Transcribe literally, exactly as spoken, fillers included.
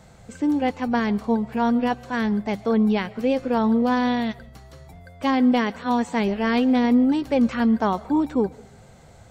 ซึ่งรัฐบาลคงพร้อมรับฟังแต่ตนอยากเรียกร้องว่าการด่าทอใส่ร้ายนั้นไม่เป็นธรรมต่อผู้ถูก